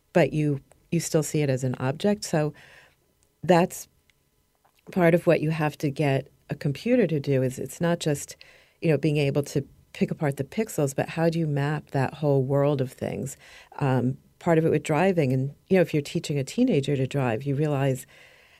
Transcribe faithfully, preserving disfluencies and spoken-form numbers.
but you you still see it as an object. So that's part of what you have to get a computer to do. Is it's not just, you know, being able to pick apart the pixels, but how do you map that whole world of things? Um, part of it with driving, and you know, if you're teaching a teenager to drive, you realize